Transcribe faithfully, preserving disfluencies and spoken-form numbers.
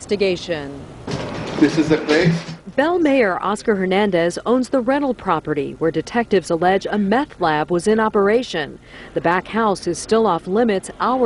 investigation. This is the place? Bell Mayor Oscar Hernandez owns the rental property where detectives allege a meth lab was in operation. The back house is still off limits hours